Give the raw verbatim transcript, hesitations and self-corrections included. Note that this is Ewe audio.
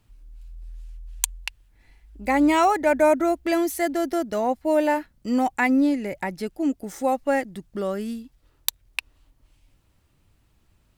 Ganyawo ɖɔɖɔɖo kple ŋusẽdodo dɔwɔƒewo la nɔ anyi le Agyekum Kufuor ƒe dukplɔɣi.